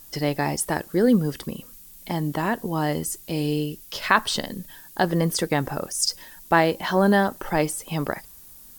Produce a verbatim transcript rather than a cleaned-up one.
today, guys, that really moved me. And that was a caption of an Instagram post by Helena Price Hambrecht.